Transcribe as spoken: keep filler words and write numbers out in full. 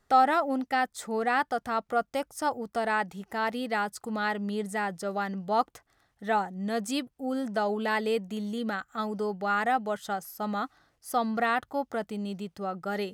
तर उनका छोरा तथा प्रत्यक्ष उत्तराधिकारी राजकुमार मिर्जा जवान बख्त र नजिब उल दौलाले दिल्लीमा आउँदो बाह्र वर्षसम्म सम्राटको प्रतिनिधित्व गरे।